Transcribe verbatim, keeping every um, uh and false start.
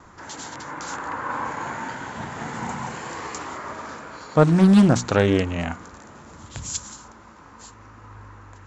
Подними настроение.